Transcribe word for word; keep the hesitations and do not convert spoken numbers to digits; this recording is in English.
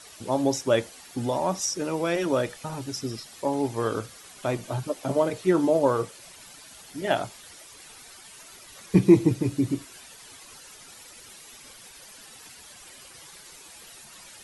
almost like loss in a way, like, oh, this is over. I I, I want to hear more. Yeah.